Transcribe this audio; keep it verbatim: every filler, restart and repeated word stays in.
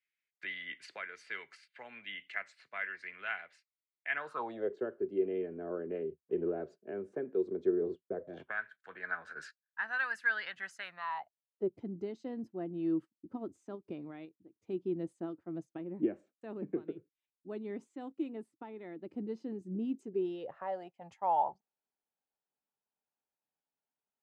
the spider silks from the cat spiders in labs. And also you extract the D N A and R N A in the labs and send those materials back to Japan for the analysis. I thought it was really interesting that the conditions when you, you call it silking, right? Like taking the silk from a spider. Yes. So funny. When you're silking a spider, the conditions need to be highly controlled.